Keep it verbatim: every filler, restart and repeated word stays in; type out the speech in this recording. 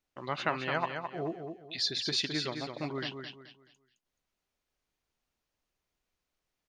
d'infirmière au et se spécialise en oncologie.